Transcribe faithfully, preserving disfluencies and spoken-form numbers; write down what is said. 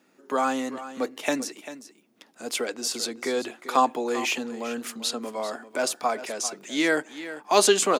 Brian McKenzie. That's right. This is a good compilation learned from some of our best podcasts of the year. Also, just want